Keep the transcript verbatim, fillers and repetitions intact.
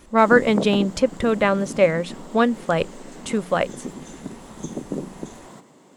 Robert and Jane tiptoed down the stairs, one flight, two flights.